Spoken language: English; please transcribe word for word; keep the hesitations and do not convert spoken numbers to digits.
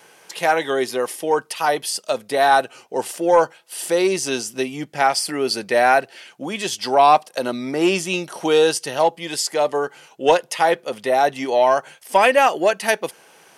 categories. There are four types of dad, or four phases that you pass through as a dad. We just dropped an amazing quiz to help you discover what type of dad you are. Find out what type of